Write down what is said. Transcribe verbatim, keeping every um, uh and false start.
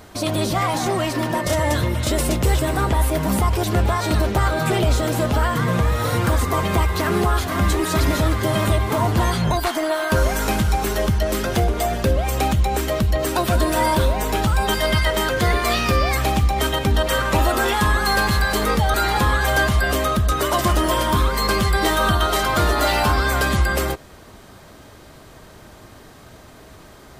J'ai déjà échoué, je n'ai pas peur. Je sais que je viens d'en bas, c'est pour ça que je me bats. Je ne peux pas reculer, je ne veux pas. Quand tu t'attaques à moi, tu me cherches mais je ne te réponds pas. On veut de l'or, on veut de l'or, on veut de l'or, on veut de l'or, l'or, on veut de l'or.